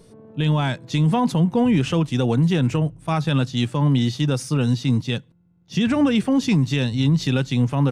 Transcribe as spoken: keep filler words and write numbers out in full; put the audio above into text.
另外，警方从公寓收集的文件中发现了几封米西的私人信件，其中的一封信件引起了警方的